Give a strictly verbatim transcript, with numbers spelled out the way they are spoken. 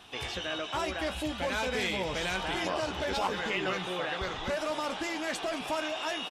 Es una locura. ¡Ay, qué fútbol penalti, tenemos! Penalti. ¡Quita el penalti! ¡Qué locura! Pedro Martín, esto en